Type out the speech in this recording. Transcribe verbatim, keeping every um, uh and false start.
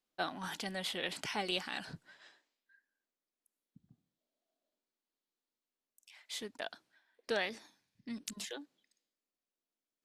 嗯，哇，真的是太厉害了。是的，对，嗯，你说。